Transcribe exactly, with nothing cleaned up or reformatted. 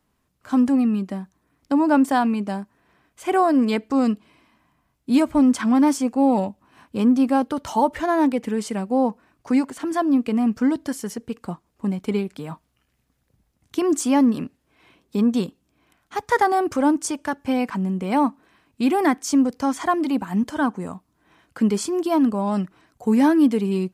감동입니다. 너무 감사합니다. 새로운 예쁜 이어폰 장만하시고 옌디가 또 더 편안하게 들으시라고 구육삼삼님께는 블루투스 스피커 보내드릴게요. 김지연님, 옌디, 핫하다는 브런치 카페에 갔는데요. 이른 아침부터 사람들이 많더라고요. 근데 신기한 건 고양이들이